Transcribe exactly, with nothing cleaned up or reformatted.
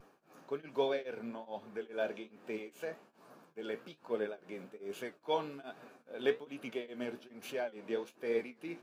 con il governo delle larghe intese, delle piccole larghe intese, con le politiche emergenziali e di austerity,